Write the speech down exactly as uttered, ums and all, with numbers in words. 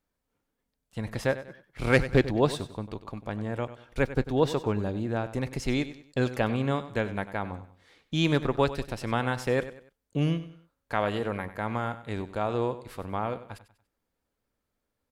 Tienes que ser respetuoso con tus compañeros, respetuoso con la vida. Tienes que seguir el camino del Nakama. Y me he propuesto esta semana ser un caballero Nakama educado y formal.